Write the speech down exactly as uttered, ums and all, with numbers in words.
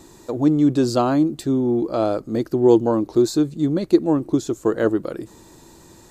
When you design to uh, make the world more inclusive, you make it more inclusive for everybody.